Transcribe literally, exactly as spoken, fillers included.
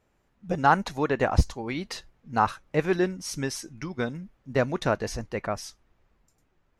Benannt wurde der Asteroid nach Evelyn Smith Dugan, der Mutter des Entdeckers.